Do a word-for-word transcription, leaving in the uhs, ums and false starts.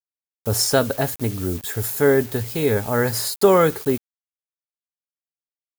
The sub-ethnic groups referred to here are historically